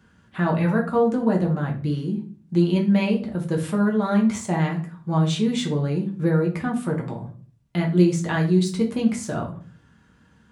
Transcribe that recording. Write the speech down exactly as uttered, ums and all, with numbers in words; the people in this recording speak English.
However cold the weather might be, the inmate of the fur-lined sack was usually very comfortable. At least I used to think so.